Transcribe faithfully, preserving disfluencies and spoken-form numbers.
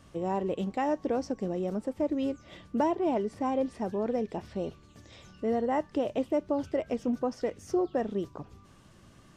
Agregarle en cada trozo que vayamos a servir va a realzar el sabor del café. De verdad que este postre es un postre súper rico.